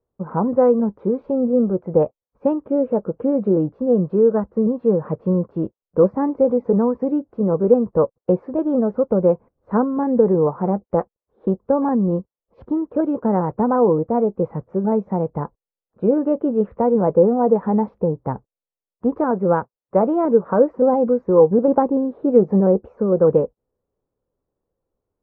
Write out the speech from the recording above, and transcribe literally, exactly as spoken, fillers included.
犯罪の中心人物で、せんきゅうひゃくきゅうじゅういちねんじゅうがつにじゅうはちにち、ロサンゼルスノースリッジのブレント・エスデリの外でさんまんドルを払ったヒットマンに至近距離から頭を撃たれて殺害された。銃撃時ふたりは電話で話していた。リチャーズは、ザリアル・ハウスワイブス・オブ・ビバリー・ヒルズのエピソードで、